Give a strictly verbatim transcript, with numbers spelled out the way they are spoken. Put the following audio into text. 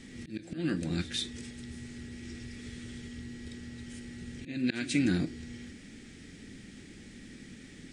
in the corner blocks and notching out.